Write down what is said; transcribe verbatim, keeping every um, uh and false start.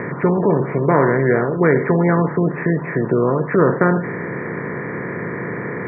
中共情报人员为中央苏区取得这三